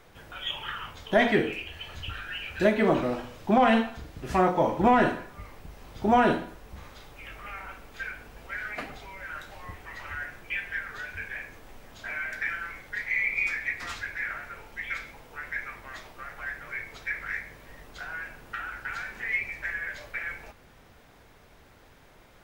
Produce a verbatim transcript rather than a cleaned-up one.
Thank you. Thank you, my brother. Good morning. The final call. Good morning. Good morning.